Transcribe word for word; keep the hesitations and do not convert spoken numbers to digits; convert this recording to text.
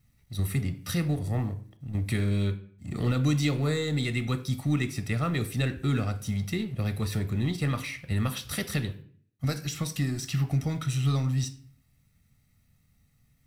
ils ont fait des très beaux rendements. Donc euh, on a beau dire ouais mais il y a des boîtes qui coulent, et cetera. Mais au final eux, leur activité, leur équation économique, elle marche. Elle marche très très bien. En fait, je pense que ce qu'il faut comprendre, que ce soit dans le vice